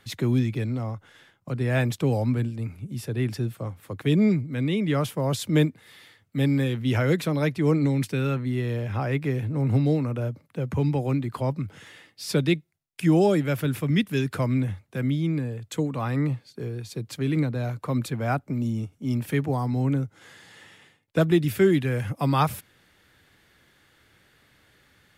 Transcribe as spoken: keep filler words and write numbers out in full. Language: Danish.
de skal ud igen, og, og det er en stor omvæltning i særdeleshed for, for kvinden, men egentlig også for os mænd. Men øh, vi har jo ikke sådan rigtig ondt nogen steder. Vi øh, har ikke øh, nogen hormoner, der, der pumper rundt i kroppen. Så det gjorde i hvert fald for mit vedkommende, da mine øh, to drenge, øh, sæt tvillinger, der kom til verden i, i en februar måned, der blev de født øh, om aftenen.